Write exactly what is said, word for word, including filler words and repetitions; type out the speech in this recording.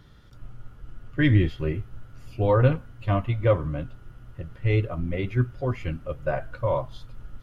Previously, Florida county government had paid a major portion of that cost.